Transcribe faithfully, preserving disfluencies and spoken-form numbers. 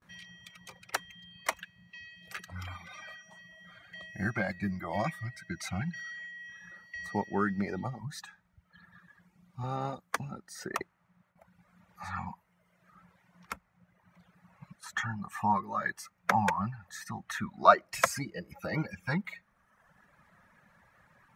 Airbag didn't go off. That's a good sign. That's what worried me the most. Uh, let's see. So, let's turn the fog lights on. It's still too light to see anything, I think.